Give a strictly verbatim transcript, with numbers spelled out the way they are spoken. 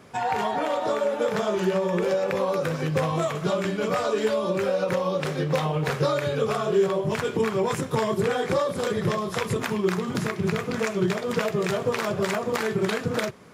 What's the call? Today comes, today comes, some some people, some people, some people, some people, some people, some people, some people, some people, some people, some people, some people, some people,